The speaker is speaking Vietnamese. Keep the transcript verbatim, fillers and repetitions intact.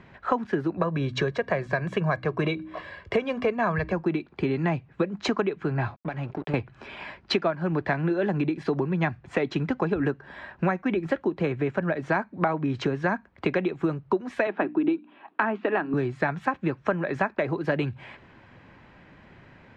không sử dụng bao bì chứa chất thải rắn sinh hoạt theo quy định. Thế nhưng thế nào là theo quy định thì đến nay vẫn chưa có địa phương nào ban hành cụ thể. Chỉ còn hơn một tháng nữa là Nghị định số bốn mươi lăm sẽ chính thức có hiệu lực. Ngoài quy định rất cụ thể về phân loại rác, bao bì chứa rác, thì các địa phương cũng sẽ phải quy định ai sẽ là người giám sát việc phân loại rác tại hộ gia đình.